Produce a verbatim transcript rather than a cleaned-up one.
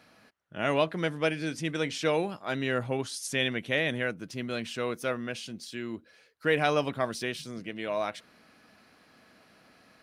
All right, welcome everybody to the Team Building Show. I'm your host, Sandy McKay, and here at the Team Building Show, it's our mission to create high-level conversations and give you all action